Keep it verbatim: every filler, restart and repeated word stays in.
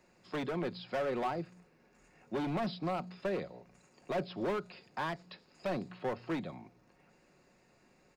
freedom, its very life. We must not fail. Let's work, act, think for freedom.